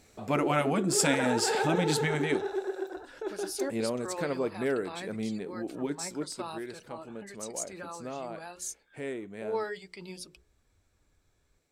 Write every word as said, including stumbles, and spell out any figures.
But what I wouldn't say is, let me just be with you. You know, and it's kind of like marriage. I mean, what's what's the greatest compliment to my wife? It's not, hey, man. Or you can use a